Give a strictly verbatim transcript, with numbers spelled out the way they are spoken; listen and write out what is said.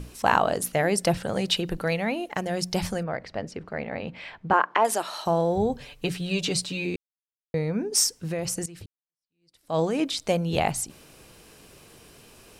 flowers. There is definitely cheaper greenery and there is definitely more expensive greenery. But as a whole, if you just use rooms versus if you used foliage, then yes,